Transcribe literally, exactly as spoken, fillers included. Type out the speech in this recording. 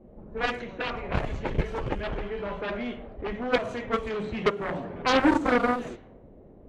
C'est ça, c'est quelque chose de merveilleux dans sa vie, et vous à ses côtés aussi, je pense.